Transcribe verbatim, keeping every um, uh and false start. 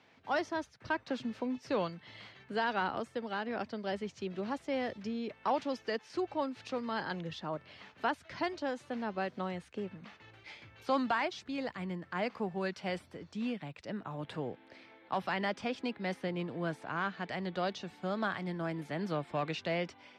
äußerst praktischen Funktion. Sarah aus dem Radio achtunddreißig Team, du hast dir die Autos der Zukunft schon mal angeschaut. Was könnte es denn da bald Neues geben? Zum Beispiel einen Alkoholtest direkt im Auto. Auf einer Technikmesse in den U S A hat eine deutsche Firma einen neuen Sensor vorgestellt.